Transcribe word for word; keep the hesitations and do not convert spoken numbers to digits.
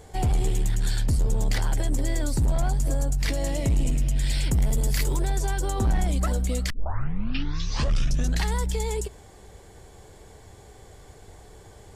So I'm popping pills for the pain, and as soon as I go wake up, you're and I can't get